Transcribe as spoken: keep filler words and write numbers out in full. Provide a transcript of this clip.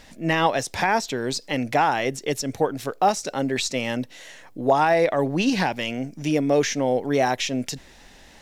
Now, as pastors and guides, it's important for us to understand, why are we having the emotional reaction to